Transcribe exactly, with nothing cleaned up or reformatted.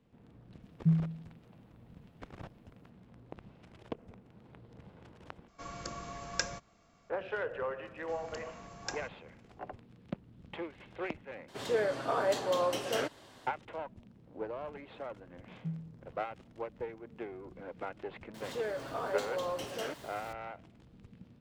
Yes, sir, Georgie. Do you want me? Yes, sir. Two, three things. Sure. All right, well, sir. I've talked with all these Southerners about what they would do about this convention. Sure. All right, well, sir. Uh,